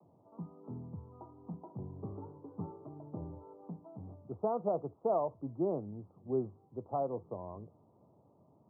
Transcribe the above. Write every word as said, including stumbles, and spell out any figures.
The soundtrack itself begins with the title song,